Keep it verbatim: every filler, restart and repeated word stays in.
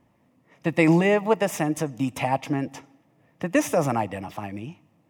that they live with a sense of detachment, that this doesn't identify me.